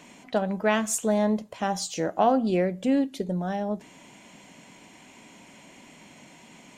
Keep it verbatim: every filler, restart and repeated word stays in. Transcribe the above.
on grassland pasture all year due to the mild